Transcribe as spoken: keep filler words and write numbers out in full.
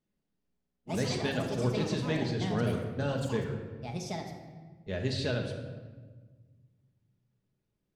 They spend a fortune. It's as big as this room. No, it's bigger. Yeah, his setup's... Yeah, his setup's